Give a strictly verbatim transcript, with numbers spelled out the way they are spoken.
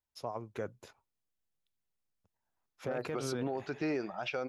صعب بجد. ماشي، بس فاكر. بنقطتين عشان